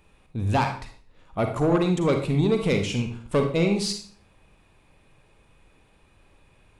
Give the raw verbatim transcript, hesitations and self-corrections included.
That, according to a communication from Ace